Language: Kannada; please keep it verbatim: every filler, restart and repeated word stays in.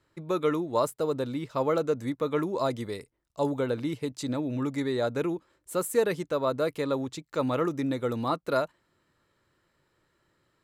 ದಿಬ್ಬಗಳು ವಾಸ್ತವದಲ್ಲಿ ಹವಳದ ದ್ವೀಪಗಳೂ ಆಗಿವೆ, ಅವುಗಳಲ್ಲಿ ಹೆಚ್ಚಿನವು ಮುಳುಗಿವೆಯಾದರೂ ಸಸ್ಯರಹಿತವಾದ ಕೆಲವು ಚಿಕ್ಕ ಮರಳುದಿಣ್ಣೆಗಳು ಮಾತ್ರ